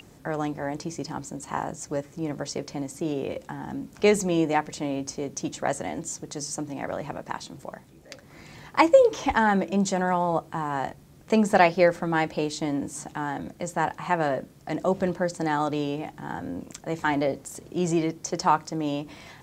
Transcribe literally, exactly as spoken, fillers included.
Erlanger and T C Thompson's has with University of Tennessee um, gives me the opportunity to teach residents, which is something I really have a passion for. I think um, in general, uh, things that I hear from my patients um, is that I have a, an open personality. Um, they find it easy to, to talk to me.